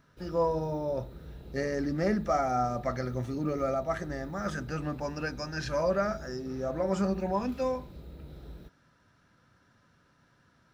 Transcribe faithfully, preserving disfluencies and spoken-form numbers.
Digo el email para pa que le configure lo de la página y demás, entonces me pondré con eso ahora y hablamos en otro momento.